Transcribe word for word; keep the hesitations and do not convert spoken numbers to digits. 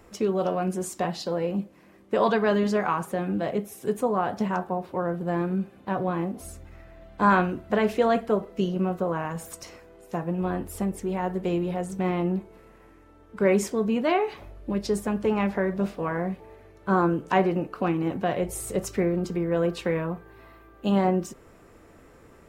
two little ones especially. The older brothers are awesome, but it's it's a lot to have all four of them at once. Um, but I feel like the theme of the last seven months since we had the baby has been grace will be there, which is something I've heard before. Um, I didn't coin it, but it's it's proven to be really true. And